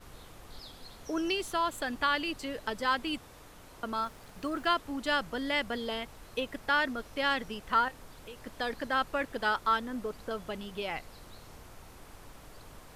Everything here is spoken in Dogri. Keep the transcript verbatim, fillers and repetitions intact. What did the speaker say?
उन्नी सौ संताली च अजादी थमां दुर्गा पूजा बल्लै बल्लै इक धार्मक तेहार दी थाह्‌र इक तड़कदा भड़कदा आनंदोत्सव बनी गेआ ऐ।